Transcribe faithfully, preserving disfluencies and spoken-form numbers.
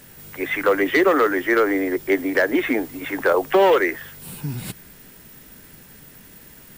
que si lo leyeron, lo leyeron en, en iraní sin, y sin traductores.